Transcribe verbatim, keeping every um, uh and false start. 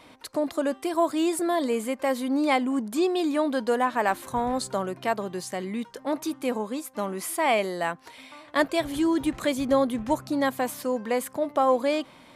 Contre le terrorisme, les États-Unis allouent dix millions de dollars à la France dans le cadre de sa lutte antiterroriste dans le Sahel. Interview du président du Burkina Faso, Blaise Compaoré.